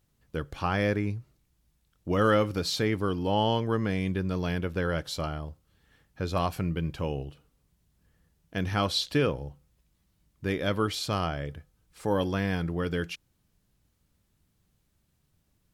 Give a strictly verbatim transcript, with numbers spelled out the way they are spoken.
their piety, whereof the savour long remained in the land of their exile, has often been told, and how still they ever sighed for a land where their